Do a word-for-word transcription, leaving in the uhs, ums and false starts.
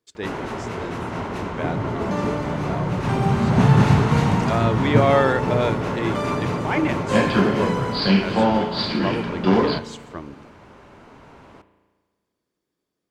statements and bad uh, we are uh, a, a finance Enter Saint Paul Street. Doors from